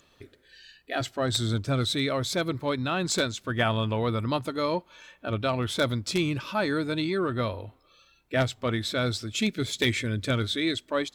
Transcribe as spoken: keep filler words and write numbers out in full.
Gas prices in Tennessee are seven point nine cents per gallon lower than a month ago and one dollar seventeen higher than a year ago. Gas Buddy says the cheapest station in Tennessee is priced